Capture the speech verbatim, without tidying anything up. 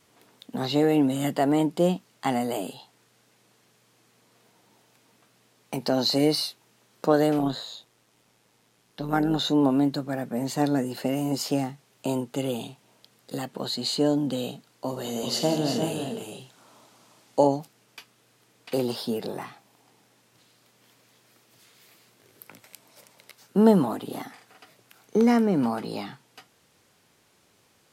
nos lleva inmediatamente a la ley. Entonces podemos tomarnos un momento para pensar la diferencia entre la posición de obedecer la ley o elegirla. Memoria. La memoria.